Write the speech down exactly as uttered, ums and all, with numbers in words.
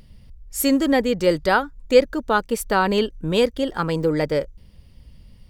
சிந்து நதி டெல்டா தெற்கு பாகிஸ்தானில் மேற்கில் அமைந்துள்ளது.